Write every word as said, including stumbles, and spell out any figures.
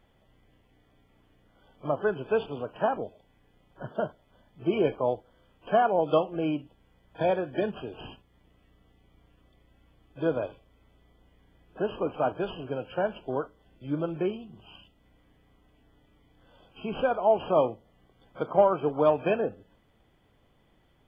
My friends, if this was a cattle vehicle, cattle don't need padded benches, do they? This looks like this is going to transport human beings. She said also, the cars are well vented.